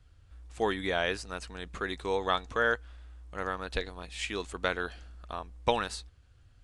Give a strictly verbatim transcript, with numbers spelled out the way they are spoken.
for you guys, and that's going to be pretty cool. Wrong prayer. Whatever, I'm going to take off my shield for better um, bonus.